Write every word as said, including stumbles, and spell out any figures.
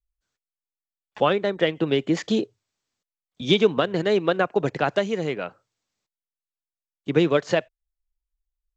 point I am trying to make is कि ये जो मन है ना, ये मन आपको भटकाता ही रहेगा कि भाई व्हाट्सएप